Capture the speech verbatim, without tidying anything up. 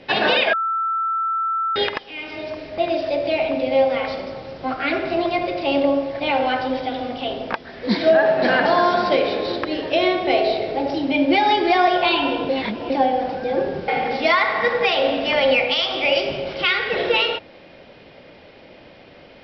They just sit there and do their lashes. While I'm sitting at the table, they are watching stuff on the cable. Oh, so she's sweet and patient. But she's been really, really angry. Tell you what to do? Just the thing to do when you're angry. Count to ten.